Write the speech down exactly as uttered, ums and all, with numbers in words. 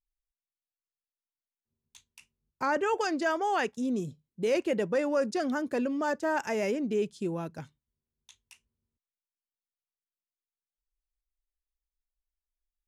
Ado Gwanja mawaƙi ne da yake da baiwar jan hankalin mata a yayin da yake waƙa.